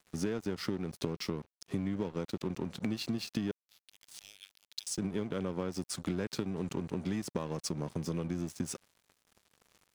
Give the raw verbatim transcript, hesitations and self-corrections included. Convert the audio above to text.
sehr, sehr schön ins Deutsche hinüberrettet und, und nicht, nicht die in irgendeiner Weise zu glätten und, und, und lesbarer zu machen, sondern dieses, dieses